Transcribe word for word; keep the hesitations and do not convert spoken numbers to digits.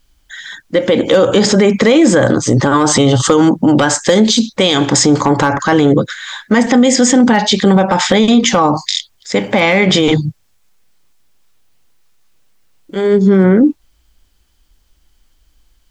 Depende. Eu, eu estudei três anos, então, assim, já foi um, um bastante tempo, assim, em contato com a língua. Mas também, se você não pratica, não vai pra frente, ó, você perde. Uhum.